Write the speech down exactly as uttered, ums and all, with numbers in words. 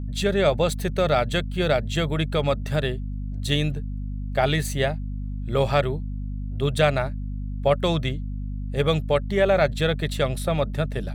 ରାଜ୍ୟରେ ଅବସ୍ଥିତ ରାଜକୀୟ ରାଜ୍ୟଗୁଡ଼ିକ ମଧ୍ୟରେ ଜିନ୍ଦ୍, କାଲିସିଆ, ଲୋହାରୁ, ଦୁଜାନା, ପଟୌଦି ଏବଂ ପଟିଆଲା ରାଜ୍ୟର କିଛି ଅଂଶ ମଧ୍ୟ ଥିଲା ।